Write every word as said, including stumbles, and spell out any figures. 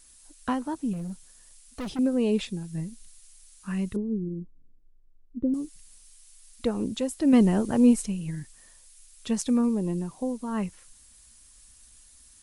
I love you. The humiliation of it. I adore you. Don't, don't, just a minute, let me stay here. Just a moment in a whole life.